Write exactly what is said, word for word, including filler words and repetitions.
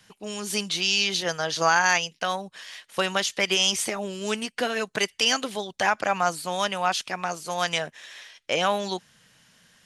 com os indígenas lá, então foi uma experiência única. Eu pretendo voltar para a Amazônia, eu acho que a Amazônia é um lugar